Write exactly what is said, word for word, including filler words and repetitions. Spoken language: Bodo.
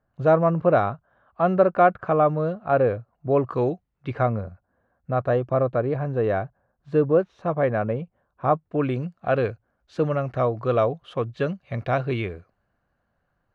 जार्मानफोरा आन्डारकाट खालामो आरो बलखौ दिखाङो, नाथाय भारतारि हान्जाया जोबोद साफायनानै हाफ बलिं आरो सोमोनांथाव गोलाव शट्सजों हेंथा होयो।